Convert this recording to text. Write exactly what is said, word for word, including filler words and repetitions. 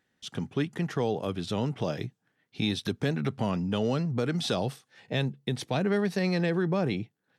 has complete control of his own play. He is dependent upon no one but himself, and in spite of everything and everybody,